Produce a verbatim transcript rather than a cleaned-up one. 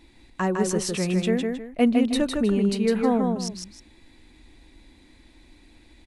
I was a stranger, and you took me into your homes.